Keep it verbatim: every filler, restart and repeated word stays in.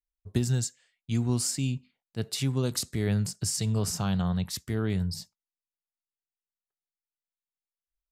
business, you will see that you will experience a single sign-on experience.